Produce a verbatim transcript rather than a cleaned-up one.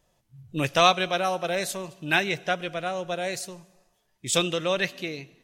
no estaba preparado para eso, nadie está preparado para eso, y son dolores que